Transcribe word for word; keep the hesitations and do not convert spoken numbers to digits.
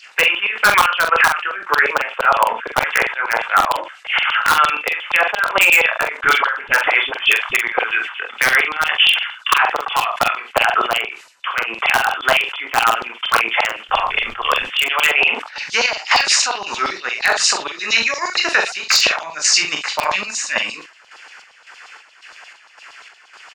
thank you so much. I would have to agree myself, if I say so myself. Um, it's definitely a good representation of Gypsy because it's very much hyper-pop, but with that late twenty, uh, late two thousands, twenty tens pop influence. You know what I mean? Yeah, absolutely, absolutely. Now, you're a bit of a fixture on the Sydney clubbing scene.